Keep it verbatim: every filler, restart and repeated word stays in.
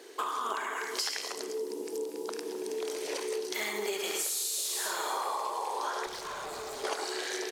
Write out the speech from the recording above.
art. And it is so